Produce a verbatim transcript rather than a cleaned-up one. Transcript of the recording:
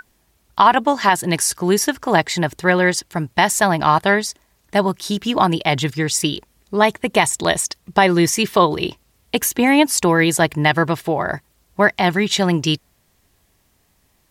Audible has an exclusive collection of thrillers from best-selling authors that will keep you on the edge of your seat, like The Guest List by Lucy Foley. Experience stories like never before, where every chilling detail